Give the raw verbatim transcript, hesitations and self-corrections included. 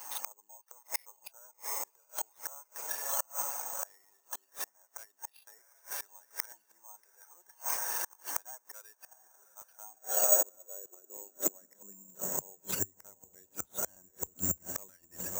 have a motor, doesn't have, it's full stock. It's in a very nice shape, feel like brand new under the hood. When I've got it, it would not sound, it would not idle at all, like all three carburetors and color in it.